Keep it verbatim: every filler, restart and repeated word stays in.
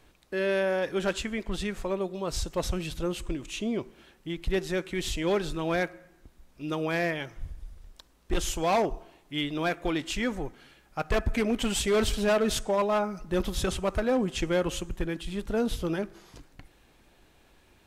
É, eu já tive, inclusive, falando algumas situações de trânsito com o Niltinho, e queria dizer que os senhores não é, não é pessoal e não é coletivo, até porque muitos dos senhores fizeram escola dentro do sexto Batalhão e tiveram o subtenente de trânsito, né?